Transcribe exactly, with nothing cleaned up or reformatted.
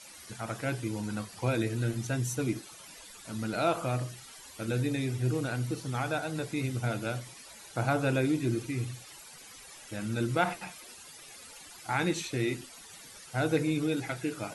حركاته ومن أقواله أنه إنسان سوي. أما الآخر الذين يظهرون أنفسهم على أن فيهم هذا فهذا لا يوجد فيه، لأن البحث عن الشيء هذه هي الحقيقة.